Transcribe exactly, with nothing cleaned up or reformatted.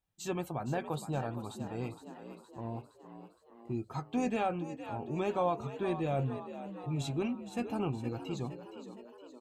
지점에서 만날 것이냐라는 것인데, 어, 그 각도에 대한 어, 오메가와 각도에 대한 공식은 세타는 오메가 t죠.